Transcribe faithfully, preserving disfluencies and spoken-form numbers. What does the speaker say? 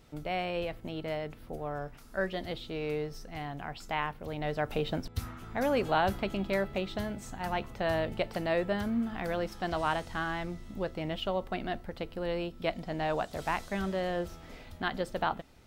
day if needed for urgent issues, and our staff really knows our patients. I really love taking care of patients. I like to get to know them. I really spend a lot of time with the initial appointment, particularly getting to know what their background is, not just about